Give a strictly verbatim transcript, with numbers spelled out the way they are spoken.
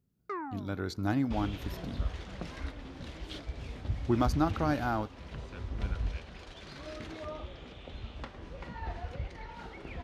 in letters ninety-one fifteen. We must not cry out